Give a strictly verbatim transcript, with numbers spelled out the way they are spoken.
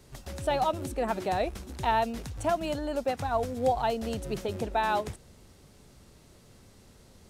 So I'm just going to have a go. Um, tell me a little bit about what I need to be thinking about.